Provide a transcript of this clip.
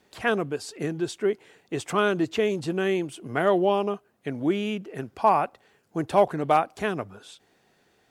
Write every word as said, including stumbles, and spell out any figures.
cannabis industry is trying to change the names marijuana and weed and pot when talking about cannabis.